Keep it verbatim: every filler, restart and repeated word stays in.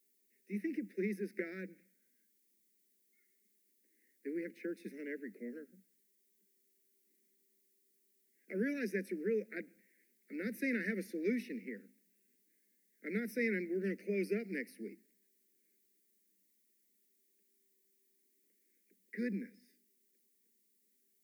Do you think it pleases God that we have churches on every corner? I realize that's a real, I, I'm not saying I have a solution here. I'm not saying we're going to close up next week. Goodness.